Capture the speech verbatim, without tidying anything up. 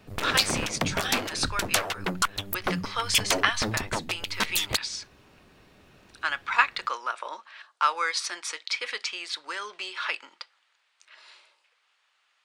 Pisces trine the Scorpio group, with the closest aspects being to Venus. On a practical level, our sensitivities will be heightened.